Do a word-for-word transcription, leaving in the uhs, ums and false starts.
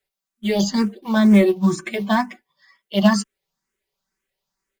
Josep Manel Busquetak eraso